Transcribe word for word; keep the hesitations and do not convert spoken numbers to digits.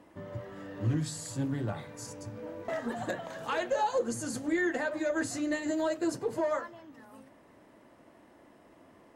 Loose and relaxed. I know, this is weird. Have you ever seen anything like this before?